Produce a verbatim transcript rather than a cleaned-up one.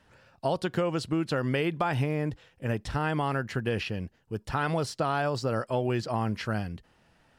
Alta-Covas boots are made by hand in a time-honored tradition with timeless styles that are always on trend.